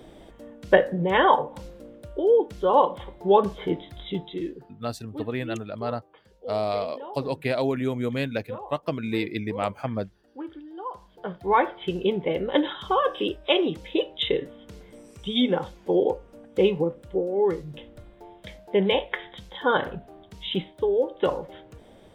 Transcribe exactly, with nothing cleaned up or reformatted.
But now all Dove wanted to do. الناس المنتظرين أنه الأمانة آه قلت أوكي أول يوم يومين لكن الرقم اللي اللي مع محمد with lots of writing in them and hardly any pictures. Dina thought they were boring. The next time she saw Dove,